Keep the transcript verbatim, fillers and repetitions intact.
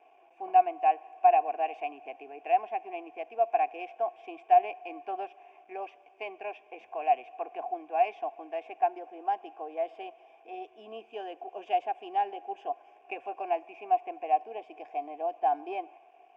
fundamental para abordar esa iniciativa. Y traemos aquí una iniciativa para que esto se instale en todos los centros escolares, porque junto a eso, junto a ese cambio climático y a ese eh, inicio de, o sea, esa final de curso que fue con altísimas temperaturas y que generó también